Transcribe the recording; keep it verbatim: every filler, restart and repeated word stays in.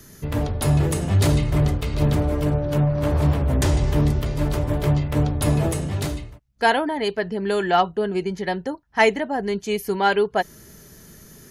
corona నేపథ్యంలో lockdown విధించడంతో Hyderabad నుంచి సుమారు